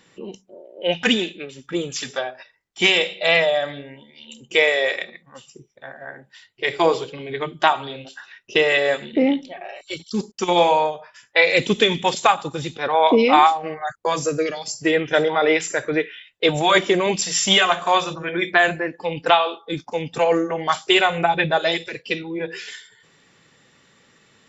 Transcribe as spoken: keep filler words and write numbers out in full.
un, pri- un principe che è, mm, che, eh, che cosa, che non mi ricordo, Tamlin, che mm, Sì, è tutto, è, è tutto impostato così, però sì, ha una cosa grossa dentro, animalesca, così, e vuoi che non ci sia la cosa dove lui perde il, contra- il controllo, ma per andare da lei perché lui